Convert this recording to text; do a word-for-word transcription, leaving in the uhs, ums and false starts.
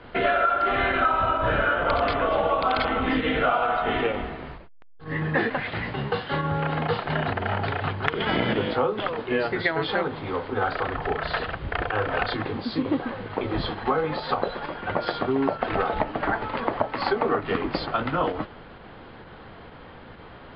Yeah. It's speciality of the Icelandic horse, and as you can see, it is very soft and smooth to ride. Similar gaits are known